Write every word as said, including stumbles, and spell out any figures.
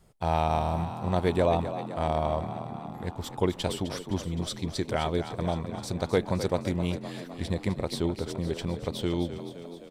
a ona věděla, a, jako kolik času už plus minus s kým si trávit. Já mám, jsem takový konzervativní, když s někým pracuju, tak s ním většinou pracuju